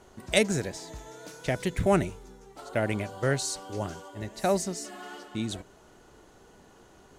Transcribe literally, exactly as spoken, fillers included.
Exodus chapter twenty, starting at verse one, and it tells us these words.